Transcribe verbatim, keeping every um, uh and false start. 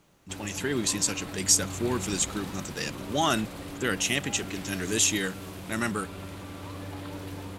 twenty-three, we've seen such a big step forward for this group. Not that they haven't won, they're a championship contender this year. And I remember